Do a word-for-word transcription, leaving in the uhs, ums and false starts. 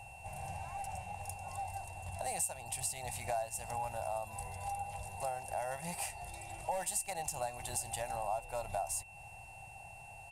I think it's something interesting if you guys ever want to um, learn Arabic or just get into languages in general. I've got about six